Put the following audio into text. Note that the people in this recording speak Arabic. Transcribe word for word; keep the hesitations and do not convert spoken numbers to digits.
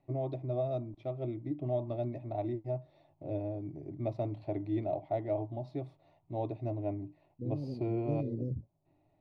ونقعد احنا بقى نشغل البيت ونقعد نغني احنا عليها. آه، مثلا خارجين او حاجة او في مصيف، نقعد احنا نغني. ده بس ده رايق ده.